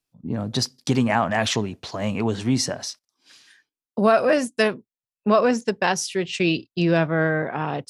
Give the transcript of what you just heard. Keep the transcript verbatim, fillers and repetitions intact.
you know, just getting out and actually playing. It was recess. What was the, what was the best retreat you ever uh,